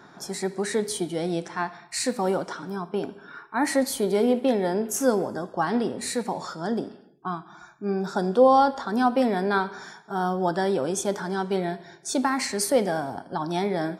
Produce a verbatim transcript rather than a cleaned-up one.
其实不是取决于他是否有糖尿病，而是取决于病人自我的管理是否合理啊。嗯，很多糖尿病人呢，呃，我的有一些糖尿病人，七八十岁的老年人，